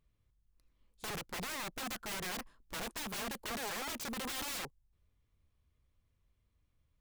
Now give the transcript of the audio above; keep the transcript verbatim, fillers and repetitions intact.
இந்த புதிய ஒப்பந்தக்காரர் பணத்தை வாங்கிக் கொண்டு ஏமாற்றி விடுவாரோ?